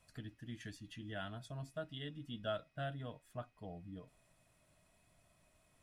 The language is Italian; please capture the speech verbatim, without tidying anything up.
scrittrice siciliana sono stati editi da Dario Flaccovio.